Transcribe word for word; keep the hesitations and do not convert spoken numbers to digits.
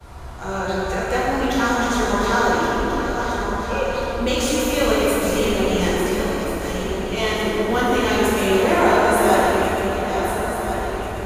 Uh, definitely challenges your mortality. It makes you feel like it's the beginning of the end. And one thing I was made aware of is that